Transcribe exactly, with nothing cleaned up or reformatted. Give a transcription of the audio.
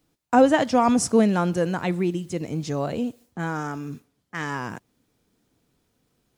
I was at a drama school in London that I really didn't enjoy. Um, uh,